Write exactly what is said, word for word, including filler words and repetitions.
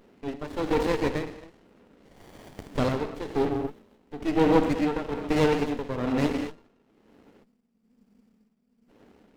এই পাশেও দেখে কেটে চালা করছে। তো কি করবো, ভিডিওটা করতে যাবে, কিছু তো করার নেই।